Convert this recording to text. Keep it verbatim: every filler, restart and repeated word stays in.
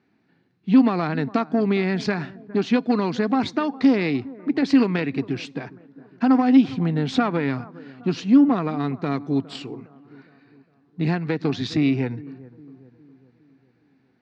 Jumala hänen takuumiehensä, jos joku nousee vasta, okei, mitä sillä on merkitystä? Hän on vain ihminen, savea. Jos Jumala antaa kutsun, niin hän vetosi siihen,